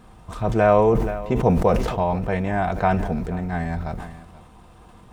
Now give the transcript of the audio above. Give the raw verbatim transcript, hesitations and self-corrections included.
ครับแล้วที่ผมปวดท้องไปเนี่ยอาการผมเป็นยังไงครับ